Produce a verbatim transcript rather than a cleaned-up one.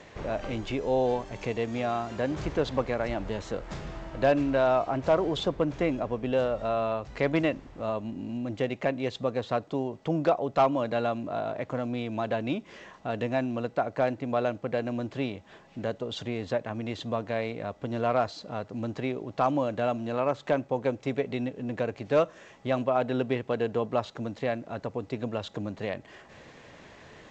N G O, akademia dan kita sebagai rakyat biasa. Dan uh, antara usaha penting apabila uh, Kabinet uh, menjadikan ia sebagai satu tunggak utama dalam uh, ekonomi madani uh, dengan meletakkan Timbalan Perdana Menteri Datuk Seri Zahid Hamidi sebagai uh, penyelaras uh, menteri utama dalam menyelaraskan program T V E T di negara kita yang berada lebih daripada dua belas kementerian ataupun tiga belas kementerian.